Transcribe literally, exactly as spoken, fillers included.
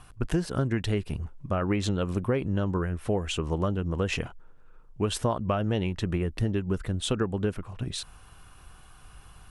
But this undertaking, by reason of the great number and force of the London militia, was thought by many to be attended with considerable difficulties.